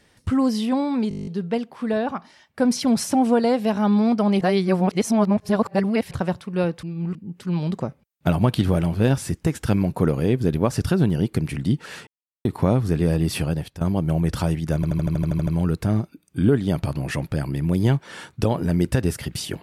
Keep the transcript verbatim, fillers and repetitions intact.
explosion, mais de belles couleurs, comme si on s'envolait vers un monde en éveil. Il y a des sons à travers tout le, tout, tout le monde, quoi. Alors moi qui le vois à l'envers, c'est extrêmement coloré. Vous allez voir, c'est très onirique, comme tu le dis. Et quoi, vous allez aller sur N F Timbre, mais on mettra évidemment le, teint, le lien, pardon, j'en perds mes moyens, dans la métadescription.